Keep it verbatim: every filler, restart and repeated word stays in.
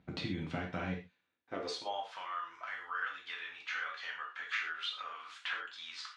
too. In fact, I have a small farm. I rarely get any trail camera pictures of turkeys.